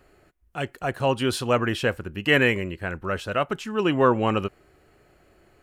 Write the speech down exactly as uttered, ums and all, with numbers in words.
I, I called you a celebrity chef at the beginning, and you kind of brushed that up, but you really were one of the